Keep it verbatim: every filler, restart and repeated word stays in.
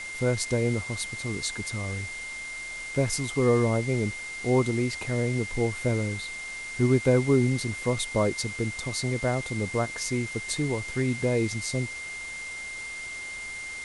First day in the hospital at Scutari. Vessels were arriving and orderlies carrying the poor fellows, who with their wounds and frostbites had been tossing about on the Black Sea for two or three days, and some